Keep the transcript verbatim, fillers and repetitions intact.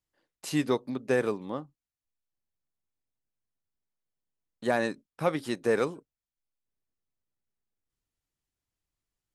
T-Dog mu Daryl mı? Yani tabii ki Daryl.